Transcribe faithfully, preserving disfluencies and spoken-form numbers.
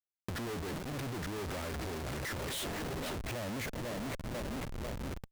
Into the drill guide choice. Plunge, plunge, plunge, plunge.